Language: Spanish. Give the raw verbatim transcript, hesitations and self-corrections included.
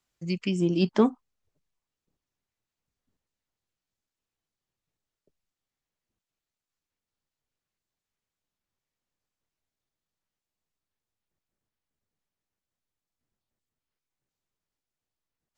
Es difícil. ¿Y tú?